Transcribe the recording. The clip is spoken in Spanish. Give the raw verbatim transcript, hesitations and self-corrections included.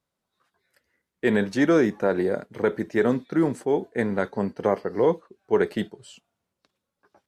En el Giro de Italia repitieron triunfo en la contrarreloj por equipos.